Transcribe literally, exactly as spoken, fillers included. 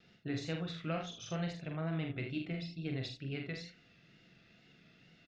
Les seves flors són extremadament petites i en espiguetes.